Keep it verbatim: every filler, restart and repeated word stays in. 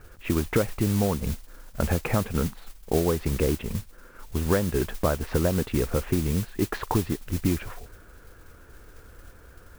She was dressed in mourning, and her countenance, always engaging, was rendered by the solemnity of her feelings exquisitely beautiful.